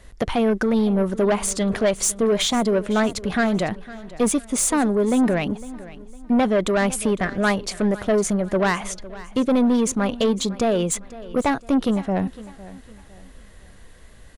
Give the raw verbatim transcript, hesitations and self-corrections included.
The pale gleam over the western cliffs threw a shadow of light behind her, as if the sun were lingering. Never do I see that light from the closing of the west, even in these my aged days, without thinking of her.